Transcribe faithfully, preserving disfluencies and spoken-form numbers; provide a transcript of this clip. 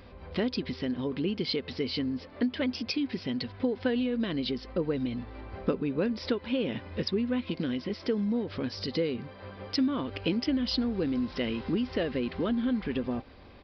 thirty percent hold leadership positions and twenty-two percent of portfolio managers are women. But we won't stop here, as we recognise there's still more for us to do. To mark International Women's Day, we surveyed one hundred of our